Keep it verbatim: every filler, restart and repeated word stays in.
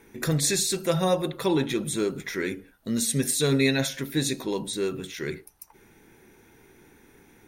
It consists of the Harvard College Observatory and the Smithsonian Astrophysical Observatory.